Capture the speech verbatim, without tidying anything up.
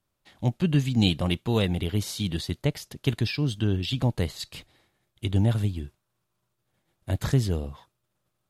On peut deviner dans les poèmes et les récits de ces textes quelque chose de gigantesque et de merveilleux. Un trésor,